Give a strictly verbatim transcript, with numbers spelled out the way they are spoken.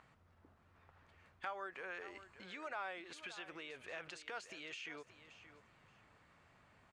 Howard, uh, Howard uh, you and I specifically have, have discussed the issue